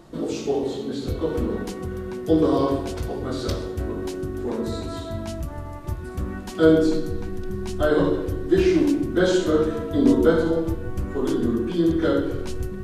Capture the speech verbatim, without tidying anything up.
of spots Mister Coppola on behalf of myself, for instance. And I wish you best luck in your battle for the European Cup